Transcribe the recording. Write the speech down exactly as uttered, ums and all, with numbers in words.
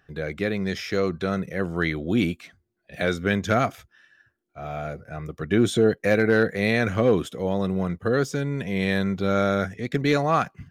And uh, getting this show done every week has been tough. Uh, I'm the producer, editor, and host all in one person, and uh, it can be a lot.